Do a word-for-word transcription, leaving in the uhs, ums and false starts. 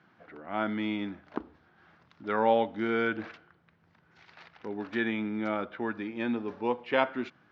I mean, they're all good, but we're getting uh, toward the end of the book. Chapters